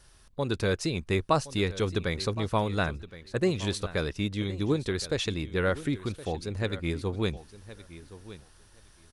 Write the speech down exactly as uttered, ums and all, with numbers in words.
On the thirteenth, they passed the edge of the banks of Newfoundland, a dangerous locality during the winter especially. There are frequent fogs and heavy gales of wind.